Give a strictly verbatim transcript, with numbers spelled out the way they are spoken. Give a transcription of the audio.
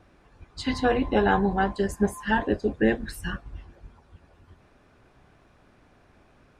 چطوری دلم اومد جسم سردتو ببوسم.